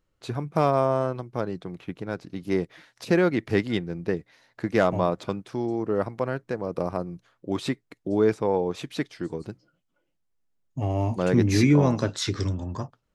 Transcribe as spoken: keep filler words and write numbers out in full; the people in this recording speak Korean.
지 한 판 한 판이 좀 길긴 하지. 이게 체력이 백이 있는데 그게 아마 어. 전투를 한 번 할 때마다 한 오씩 오에서 십씩 줄거든. 어, 만약에 좀 지, 유희왕 어, 같이 그런 건가?